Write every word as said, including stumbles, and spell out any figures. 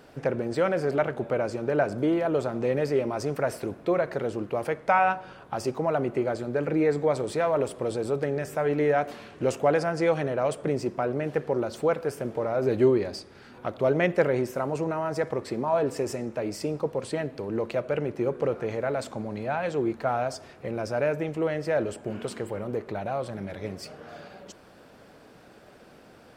Intervenciones es la recuperación de las vías, los andenes y demás infraestructura que resultó afectada, así como la mitigación del riesgo asociado a los procesos de inestabilidad, los cuales han sido generados principalmente por las fuertes temporadas de lluvias. Actualmente registramos un avance aproximado del sesenta y cinco por ciento, lo que ha permitido proteger a las comunidades ubicadas en las áreas de influencia de los puntos que fueron declarados en emergencia.